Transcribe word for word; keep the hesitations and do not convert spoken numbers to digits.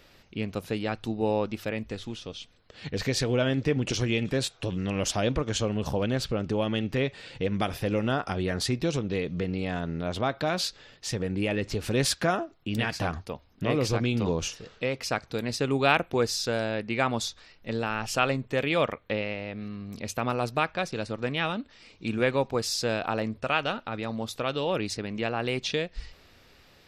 y entonces ya tuvo diferentes usos. Es que seguramente muchos oyentes no lo saben porque son muy jóvenes, pero antiguamente en Barcelona habían sitios donde venían las vacas, se vendía leche fresca y nata, exacto, ¿no? Exacto, los domingos. Exacto, en ese lugar, pues eh, digamos, en la sala interior eh, estaban las vacas y las ordeñaban, y luego pues eh, a la entrada había un mostrador y se vendía la leche.